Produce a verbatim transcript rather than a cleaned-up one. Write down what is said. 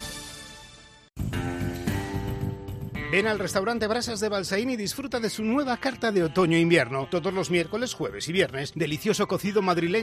Ven al restaurante Brasas de Balsaín y disfruta de su nueva carta de otoño e invierno. Todos los miércoles, jueves y viernes, delicioso cocido madrileño